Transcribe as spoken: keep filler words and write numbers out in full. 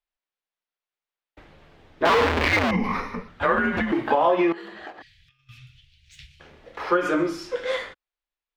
Now, we're going to do volume prisms.